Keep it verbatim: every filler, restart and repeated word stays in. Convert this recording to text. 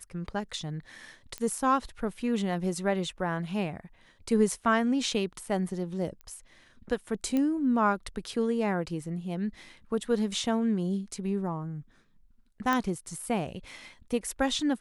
complexion, to the soft profusion of his reddish-brown hair, to his finely shaped sensitive lips, but for two marked peculiarities in him which would have shown me to be wrong. That is to say, the expression of